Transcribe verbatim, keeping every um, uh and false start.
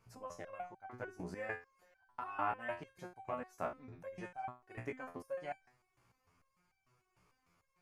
co vlastně anarchokapitalismus je a na jakých předpokladech staví. Takže ta kritika v podstatě